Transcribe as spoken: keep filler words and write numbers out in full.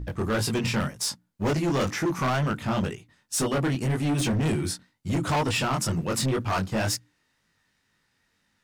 At Progressive Insurance, whether you love true crime or comedy, celebrity interviews or news, you call the shots on what's in your podcast.